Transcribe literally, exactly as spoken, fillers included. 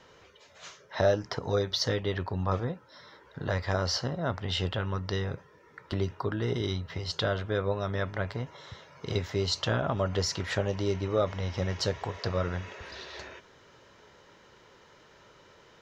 Health website এরকমভাবে লেখা আছে, আপনি সেটার মধ্যে ক্লিক করলে এই পেজটা আসবে এবং আমি আপনাকে এই পেজটা আমার ডেসক্রিপশনে দিয়ে দিব, আপনি এখানে চেক করতে পারবেন।